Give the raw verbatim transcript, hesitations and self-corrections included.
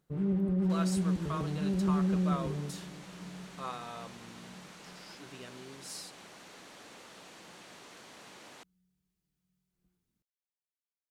Plus, we're probably going to talk about um, the Emmys.